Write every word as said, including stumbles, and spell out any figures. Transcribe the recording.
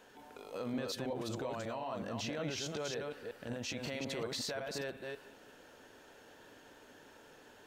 amidst what was going on, and she understood it, and then she came to accept it.